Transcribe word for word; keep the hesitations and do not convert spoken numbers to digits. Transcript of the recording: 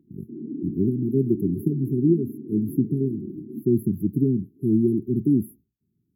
Ahora modelo conocemos a Dios en su palabra. Soy su anfitrión, Joel Ortiz.